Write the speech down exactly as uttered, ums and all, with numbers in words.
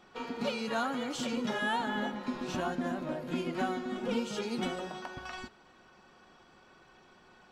ایران نشینم شادم ایران نشینم